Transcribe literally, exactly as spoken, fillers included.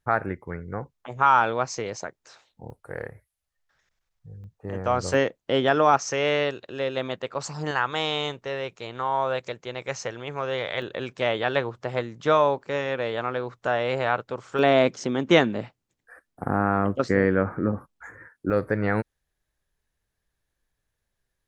Harley Quinn, ¿no? Ajá, algo así, exacto. Ok, entiendo. Entonces, ella lo hace, le, le mete cosas en la mente de que no, de que él tiene que ser el mismo, de el, el que a ella le gusta es el Joker, a ella no le gusta es Arthur Fleck, ¿sí me entiendes? Ah, ok, Entonces, lo, lo, lo tenía